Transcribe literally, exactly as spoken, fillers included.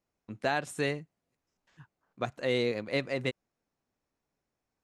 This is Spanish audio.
juntarse, bast- eh, es- es de